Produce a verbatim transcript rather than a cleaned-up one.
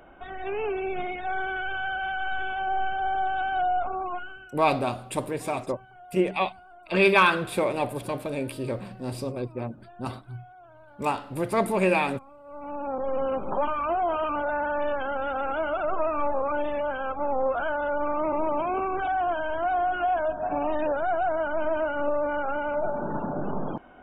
Guarda, ci ho pensato. Ti oh, rilancio. No, purtroppo neanch'io. Non sono mai piano. No. Ma purtroppo rilancio.